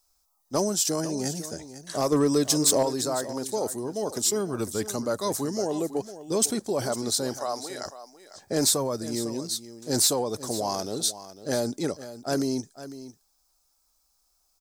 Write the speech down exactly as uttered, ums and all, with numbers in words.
No one's joining no one's anything. Joining anything. Other religions, all these arguments, well, if we were more conservative, they'd come back. Oh, if we were more liberal, those people are having the same problem we are. And so are the unions, and so are the Kiwanis. And, you know, I mean,